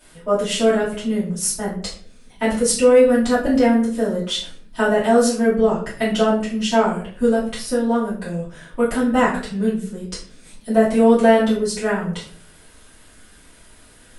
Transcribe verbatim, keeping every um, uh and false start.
while the short afternoon was spent, and the story went up and down the village, how that Elzevir Block and John Trenchard, who left so long ago, were come back to Moonfleet, and that the old lander was drowned.